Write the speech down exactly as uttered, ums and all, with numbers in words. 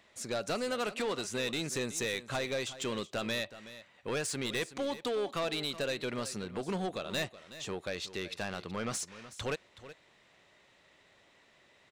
ですが、残念ながら今日はですね、林先生、海外出張のため、お休み、レポートを代わりにいただいておりますので、僕の方からね、紹介していきたいなと思います。トレ